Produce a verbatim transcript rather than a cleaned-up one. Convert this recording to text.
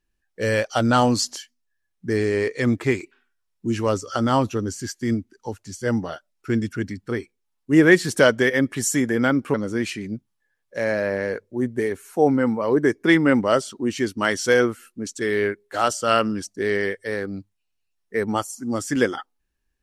uh, announced the M K, which was announced on the sixteenth of December, twenty twenty-three. We registered the N P C, the non-profit organization, uh, with the four member, with the three members, which is myself, Mister Gasa, Mister Um, uh, Mas- Masilela.